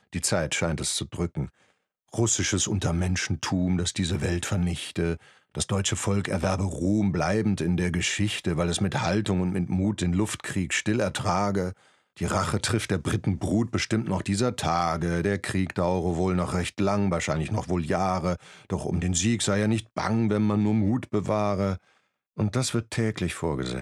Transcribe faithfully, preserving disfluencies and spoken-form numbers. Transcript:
Die Zeit scheint es zu drücken. Russisches Untermenschentum, das diese Welt vernichte. Das deutsche Volk erwerbe Ruhm bleibend in der Geschichte, weil es mit Haltung und mit Mut den Luftkrieg still ertrage. Die Rache trifft der Britenbrut bestimmt noch dieser Tage. Der Krieg dauere wohl noch recht lang, wahrscheinlich noch wohl Jahre. Doch um den Sieg sei er nicht bang, wenn man nur Mut bewahre. Und das wird täglich vorgesetzt.